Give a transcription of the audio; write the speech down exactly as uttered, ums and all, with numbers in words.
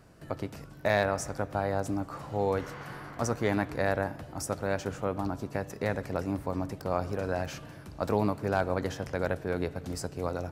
akik erre a szakra pályáznak, hogy azok jöjjenek erre a szakra elsősorban, akiket érdekel az informatika, a híradás, a drónok világa, vagy esetleg a repülőgépek műszaki oldala.